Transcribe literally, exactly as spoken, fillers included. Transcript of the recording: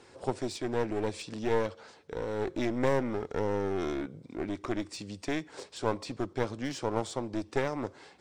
professionnels de la filière euh, et même euh, les collectivités sont un petit peu perdus sur l'ensemble des termes